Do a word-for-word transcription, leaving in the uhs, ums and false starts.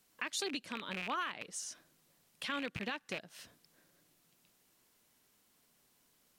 actually become unwise, counterproductive.